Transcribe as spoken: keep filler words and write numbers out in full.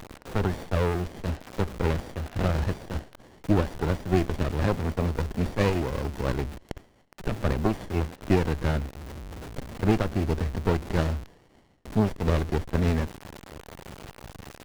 Porista, Oulusta, Kokkolasta, Raahesta, Jyväskylästä, Viitasaarella, helpommasta kohti, mistä ei ole oltu. Eli Tappareen bussilla kierretään. Ritakiikot ehkä poikkeaa muista valtiosta niin, että